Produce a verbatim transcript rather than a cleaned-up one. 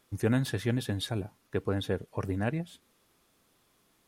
Funcionan sesiones en sala, que pueden ser ordinarias